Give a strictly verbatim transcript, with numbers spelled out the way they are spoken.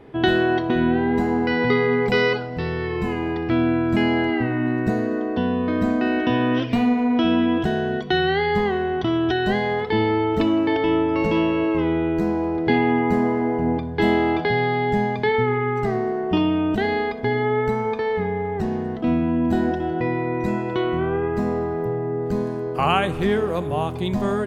I hear a mockingbird